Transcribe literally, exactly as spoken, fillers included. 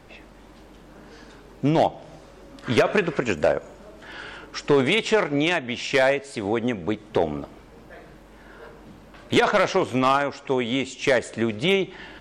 Но я предупреждаю, что вечер не обещает сегодня быть томным. Я хорошо знаю, что есть часть людей,